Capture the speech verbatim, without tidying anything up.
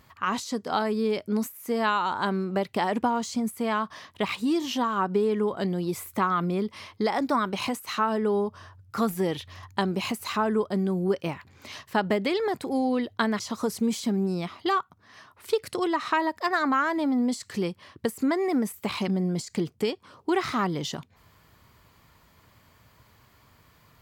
عشر دقايق، نص ساعة، أم بركة أربعة وعشرين ساعة، رح يرجع عباله أنه يستعمل لأنه عم بحس حاله قذر، أم بحس حاله أنه وقع. فبدل ما تقول أنا شخص مش منيح، لا، فيك تقول لحالك أنا عم عاني من مشكلة بس مني مستحي من مشكلتي ورح أعالجها.